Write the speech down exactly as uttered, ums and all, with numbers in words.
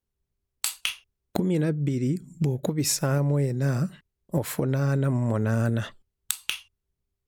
kkumi na bbiri bw'okubisaamu ena ofuna ana mu munaana.